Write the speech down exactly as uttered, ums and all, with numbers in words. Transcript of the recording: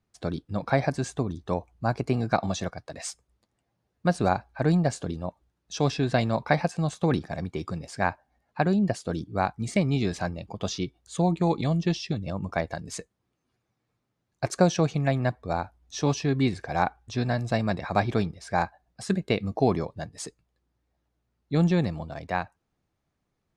ストリーの開発ストーリーとマーケティングが面白かったです。まずはハルインダストリーの消臭剤の開発のストーリーから見ていくんですが、ハルインダストリーはにせんにじゅうさんねん今年創業よんじゅっしゅうねんを迎えたんです。扱う商品ラインナップは消臭ビーズから柔軟剤まで幅広いんですが、すべて無香料なんです。よんじゅうねんもの間、